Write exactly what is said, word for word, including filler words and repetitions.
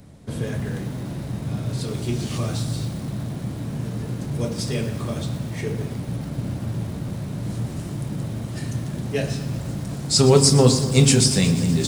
factory, uh, so we keep the costs what the standard cost should be. Yes. So what's the most interesting in this